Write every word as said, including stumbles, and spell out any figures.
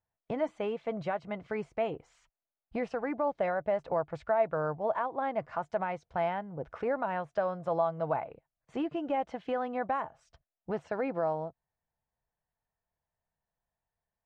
in a safe and judgment-free space. Your Cerebral therapist or prescriber will outline a customized plan with clear milestones along the way, so you can get to feeling your best. With Cerebral,